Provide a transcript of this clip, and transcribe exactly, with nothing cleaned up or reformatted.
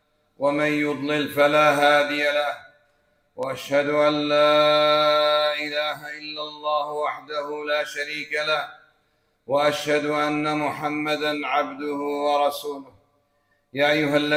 ومن يضلل فلا هادي له، وأشهد أن لا إله إلا الله وحده لا شريك له، وأشهد أن محمدًا عبده ورسوله. يا أيها الذين